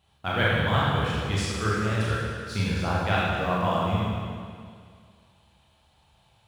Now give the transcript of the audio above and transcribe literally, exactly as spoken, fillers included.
I reckon my question gets the first answer, seeing as I've got the drop on you.